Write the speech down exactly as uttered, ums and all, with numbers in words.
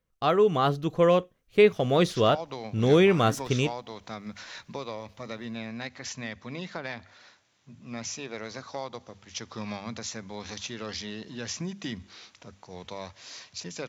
আৰু মাজডোখৰত সেই সময়ছোৱাত নৈৰ মাজখিনিত na severozachodu, pa pričakujemo, da se bo začelo že jasniti, tako da sicer